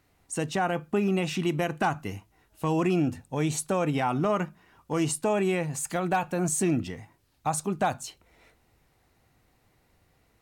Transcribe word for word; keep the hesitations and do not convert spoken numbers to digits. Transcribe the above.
să ceară pâine și libertate, făurind o istorie a lor, o istorie scăldată în sânge. Ascultați!